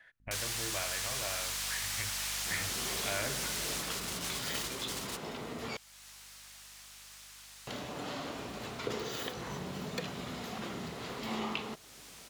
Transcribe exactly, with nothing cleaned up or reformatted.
Ở trong khi bà lại nói là ở